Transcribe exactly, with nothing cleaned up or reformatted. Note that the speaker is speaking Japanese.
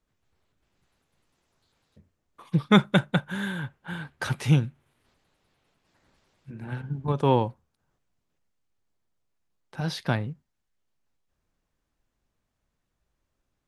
加点。なるほど。確かに。